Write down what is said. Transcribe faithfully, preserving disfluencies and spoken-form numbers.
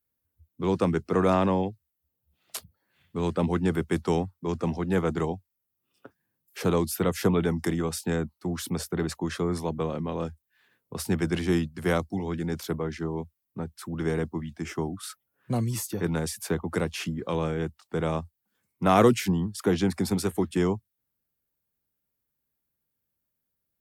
bylo tam vyprodáno, bylo tam hodně vypito, bylo tam hodně vedro. Shoutout teda všem lidem, který vlastně, to už jsme tady vyzkoušeli s labelem, ale vlastně vydržejí dvě a půl hodiny třeba, že jo, na jsou dvě rapový ty shows. Na místě. Jedna je sice jako kratší, ale je to teda náročný, s každým, s kým jsem se fotil.